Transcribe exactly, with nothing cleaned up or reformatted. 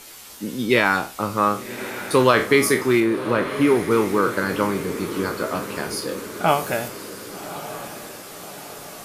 Y yeah, uh-huh. So, like, basically, like, Peel will work, and I don't even think you have to upcast it. Oh, okay.